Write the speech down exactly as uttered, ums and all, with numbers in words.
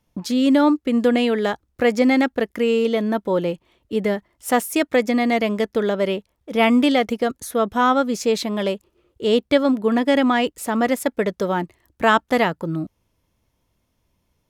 Genome പിന്തുണയുള്ള പ്രജനനപ്രക്രിയയിലെന്നപോലെ ഇത് സസ്യപ്രജനനരംഗത്തുള്ളവരെ രണ്ടിലധികം സ്വഭാവവിശേഷങ്ങളെ ഏറ്റവും ഗുണകരമായി സമരസപ്പെടുത്തുവാൻ പ്രാപ്തരാക്കുന്നു.